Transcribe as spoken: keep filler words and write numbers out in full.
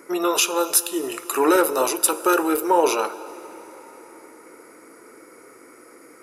nonszalanckimi. Królewna rzuca perły w morze.